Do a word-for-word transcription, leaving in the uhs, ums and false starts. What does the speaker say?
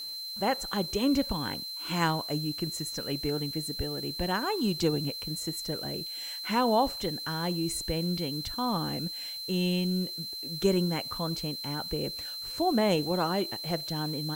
That's identifying how are you consistently building visibility, but are you doing it consistently? How often are you spending time in getting that content out there? For me, what I have done in my